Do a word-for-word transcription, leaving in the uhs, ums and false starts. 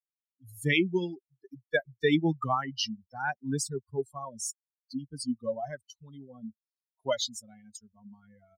they will that they will guide you. That listener profile is deep as you go. I have twenty-one questions that I answered on my uh,